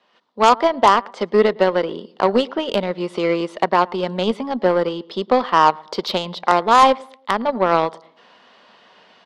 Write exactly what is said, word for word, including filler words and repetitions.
Welcome back to Bootability, a weekly interview series about the amazing ability people have to change our lives and the world